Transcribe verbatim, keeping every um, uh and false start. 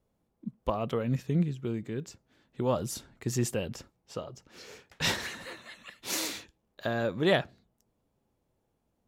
bad or anything. He's really good. He was, because he's dead. Sad. uh, but yeah.